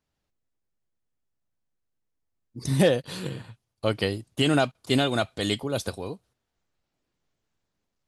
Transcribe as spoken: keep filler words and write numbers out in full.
Ok. ¿Tiene una, ¿tiene alguna película este juego?